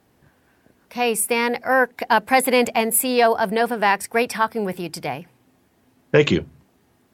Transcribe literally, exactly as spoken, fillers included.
Okay, Stan Erck, uh, President and C E O of Novavax, great talking with you today. Thank you.